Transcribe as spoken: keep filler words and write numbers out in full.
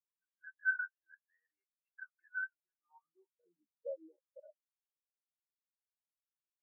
La gara della serie di campionati del mondo inizia a Londra.